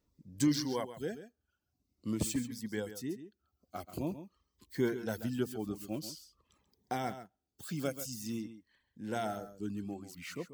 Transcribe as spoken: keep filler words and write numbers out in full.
Deux jours après, M. Louis Berthier apprend que la ville de Fort-de-France a privatisé l'avenue Maurice Bishop